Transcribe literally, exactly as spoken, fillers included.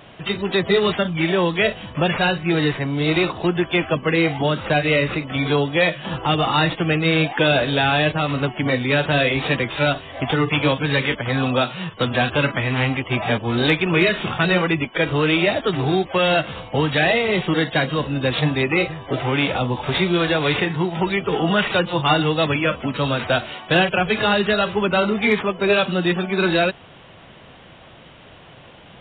कुछ थे वो सब गीले हो गए बरसात की वजह से। मेरे खुद के कपड़े बहुत सारे ऐसे गीले हो गए। अब आज तो मैंने एक लाया था, मतलब कि मैं लिया था एक शर्ट एक्स्ट्रा कि चलो ठीक है ऑफिस जाके पहन लूंगा, तब तो जाकर पहन पहन के ठीक ठाक हो। लेकिन भैया सुखाने बड़ी दिक्कत हो रही है, तो धूप हो जाए, सूरज चाचू अपने दर्शन दे दे तो थोड़ी अब खुशी भी हो जाए। वैसे धूप होगी तो उमस का जो हाल होगा भैया पूछो मत। पहला ट्रैफिक का हाल चाल आपको बता दूं कि इस वक्त अगर आप नदेसर की तरफ जा रहे